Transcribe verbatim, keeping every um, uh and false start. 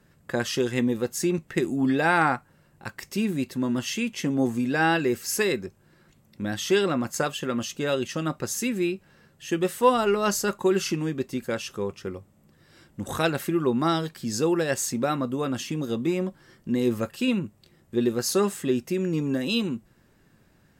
כאשר הם מבצעים פעולה אקטיבית ממשית שמובילה להפסד, מאשר למצב של המשקיע הראשון הפסיבי, שבפועל לא עשה כל שינוי בתיק ההשקעות שלו. נוכל אפילו לומר כי זו אולי הסיבה מדוע אנשים רבים נאבקים ולבסוף לעתים נמנעים